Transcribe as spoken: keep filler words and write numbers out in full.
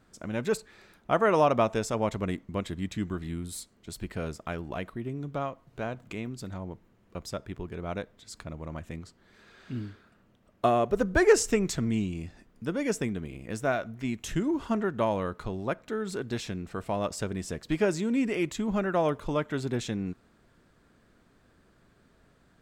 I mean, I've just, I've read a lot about this. I watch a bunch of YouTube reviews just because I like reading about bad games and how upset people get about it. Just kind of one of my things. Mm. Uh, but the biggest thing to me, the biggest thing to me is that the two hundred dollars collector's edition for Fallout seventy-six, because you need a two hundred dollars collector's edition